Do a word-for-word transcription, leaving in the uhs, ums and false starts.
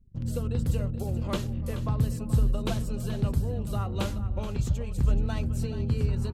So this dirt won't hurt if I listen to the lessons and the rules I learned on these streets for nineteen years.